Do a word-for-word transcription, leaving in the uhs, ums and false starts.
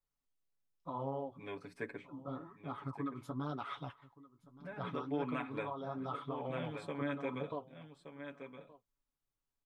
اه. لو تفتكر. ده لو احنا كنا تفتكر. بنسميها نحلة. لا، احنا عندنا دبور كانوا بيقولوا نحلة. عليها النحلة، دبور اه، نحلة، بس كنا مسمياتها بقى نربطها. مسمياتها بقى